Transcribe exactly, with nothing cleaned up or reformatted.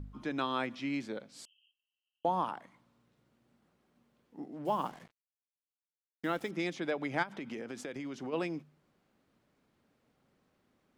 deny Jesus. Why? Why? You know, I think the answer that we have to give is that he was willing